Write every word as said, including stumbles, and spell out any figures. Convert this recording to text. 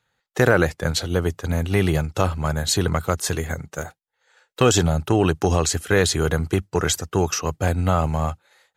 Terälehtensä levittäneen liljan tahmainen silmä katseli häntä. Toisinaan tuuli puhalsi freesioiden pippurista tuoksua päin naamaa